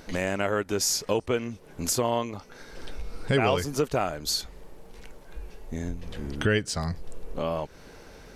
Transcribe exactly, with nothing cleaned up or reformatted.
Man, I heard this open and song hey, thousands Willie. of times. Great song. Oh.